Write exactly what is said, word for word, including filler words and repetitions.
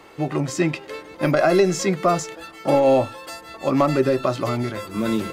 buklong sink. En bij Eileen sink pas, oh, all man bij die pas lo hangere. Money,